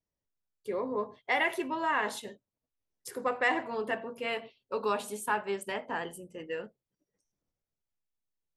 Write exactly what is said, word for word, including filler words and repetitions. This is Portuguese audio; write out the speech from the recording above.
Que horror. Era que bolacha? Desculpa a pergunta, é porque eu gosto de saber os detalhes, entendeu?